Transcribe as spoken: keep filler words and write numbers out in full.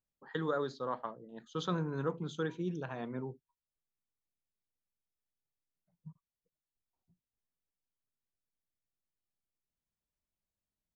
وحلو قوي الصراحه، يعني خصوصا ان الركن السوري فيه اللي هيعمله.